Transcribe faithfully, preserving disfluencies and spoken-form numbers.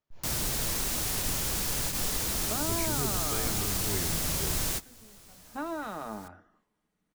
Почему постоянно в бою? А.